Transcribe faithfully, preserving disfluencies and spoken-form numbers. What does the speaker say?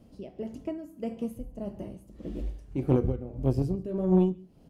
Platícanos de qué se trata este proyecto. Híjole, bueno, pues es un tema muy